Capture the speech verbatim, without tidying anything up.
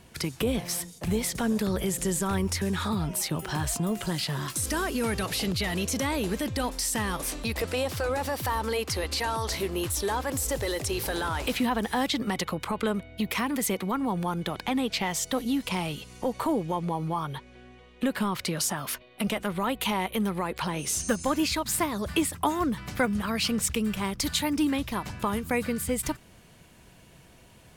To gifts, this bundle is designed to enhance your personal pleasure. Start your adoption journey today with Adopt South. You could be a forever family to a child who needs love and stability for life. If you have an urgent medical problem, you can visit one one one dot n h s dot u k or call one one one. Look after yourself and get the right care in the right place. The Body Shop sale is on! From nourishing skincare to trendy makeup, fine fragrances to